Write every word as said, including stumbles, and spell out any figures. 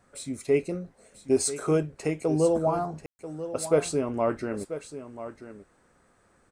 you've taken, this could take a little while, especially on larger images.